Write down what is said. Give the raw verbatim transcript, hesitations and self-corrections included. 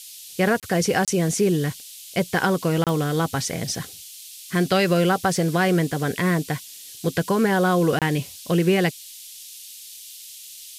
ja ratkaisi asian sillä, että alkoi laulaa lapaseensa. Hän toivoi lapasen vaimentavan ääntä, mutta komea lauluääni oli vielä